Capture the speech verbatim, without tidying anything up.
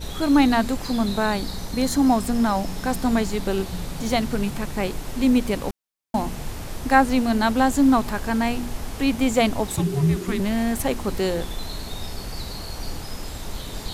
फोरमायना दुखु मोनबाय, बे समाव जोंनाव कास्टमाइजेबल डिजाइनफोरनि थाखाय लिमिटेड अपसन दङ। गाज्रि मोनाब्ला जोंनाव थाखानाय प्रि डिजाइन अपसनफोरनिफ्रायनो सायख'दो।